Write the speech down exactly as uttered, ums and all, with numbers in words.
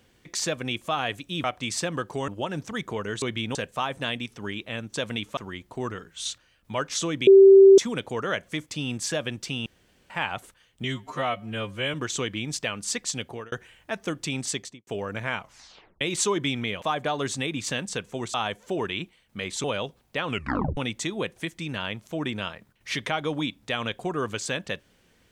six seventy-five E crop December corn one and three quarters. Soybean at five ninety-three and seventy-five three quarters. March soybean two and a quarter at fifteen seventeen half. New crop November soybeans down six and a quarter at thirteen sixty-four and a half. May soybean meal five dollars and eighty cents at forty-five forty. May soil down a twenty-two at fifty-nine forty-nine. Chicago wheat down a quarter of a cent at